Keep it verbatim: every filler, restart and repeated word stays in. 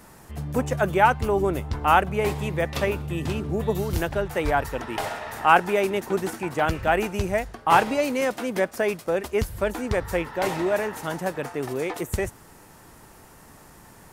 कुछ अज्ञात लोगों ने आरबीआई की वेबसाइट की ही हूबहू नकल तैयार कर दी है। आरबीआई ने खुद इसकी जानकारी दी है। आरबीआई ने अपनी वेबसाइट पर इस फर्जी वेबसाइट का यूआरएल साझा करते हुए इससे